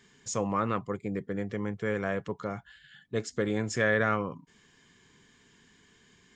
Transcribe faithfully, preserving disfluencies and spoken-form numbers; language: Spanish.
humana, porque independientemente de la época, la experiencia era